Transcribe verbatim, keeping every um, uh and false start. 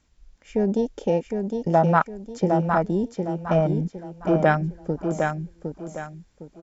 shogi cake, lemak, chili padi, and udang puts.